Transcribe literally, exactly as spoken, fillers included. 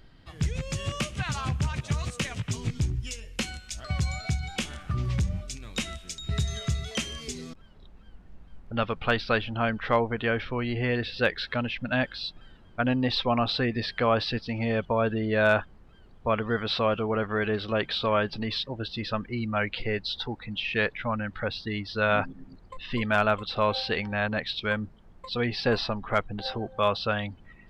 Another PlayStation Home troll video for you here. This is X Gunishment X, and in this one I see this guy sitting here by the uh, by the riverside or whatever it is, lakeside, and he's obviously some emo kids talking shit, trying to impress these uh, female avatars sitting there next to him. So he says some crap in the talk bar saying,